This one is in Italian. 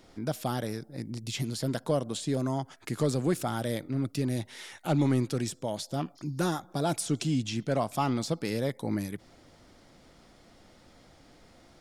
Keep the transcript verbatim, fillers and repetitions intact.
da fare, e dicendo siamo d'accordo sì o no, che cosa vuoi fare, non ottiene al momento risposta. Da Palazzo Chigi però fanno sapere, come